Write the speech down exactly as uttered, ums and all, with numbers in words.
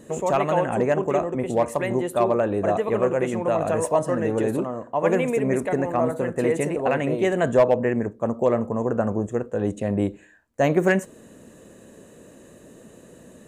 చాలా మందిని అడిగాను కూడా, మీకు వాట్సాప్ గ్రూప్ కావాలా లేదా, ఎవరికైనా ఇంత రెస్పాన్స్ అనేది ఇవ్వలేదు, అవన్నీ మీరు కింద కామెంట్స్ ద్వారా తెలియచేయండి. అలానే ఇంకేదైనా జాబ్ అప్డేట్ మీరు కనుక్కోవాలనుకున్నా కూడా దాని గురించి కూడా తెలియచేయండి. Thank you friends.